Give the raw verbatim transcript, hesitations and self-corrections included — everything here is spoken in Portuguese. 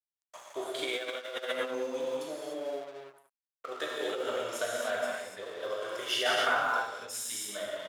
porque ela é muito protetora também dos animais, entendeu? Ela protegia a mata em si, né?